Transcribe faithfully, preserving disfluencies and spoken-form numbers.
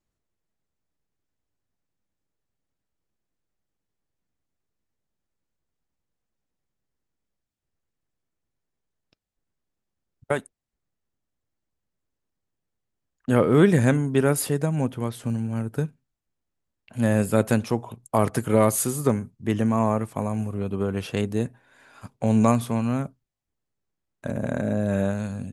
Ya, ya öyle hem biraz şeyden motivasyonum vardı. Ee, zaten çok artık rahatsızdım. Belime ağrı falan vuruyordu böyle şeydi. Ondan sonra